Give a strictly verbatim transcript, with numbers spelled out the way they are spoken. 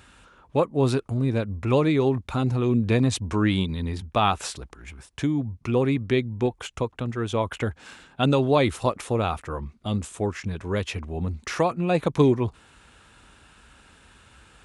What was it only that bloody old pantaloon Dennis Breen in his bath slippers, with two bloody big books tucked under his oxter, and the wife hot foot after him, unfortunate wretched woman, trotting like a poodle.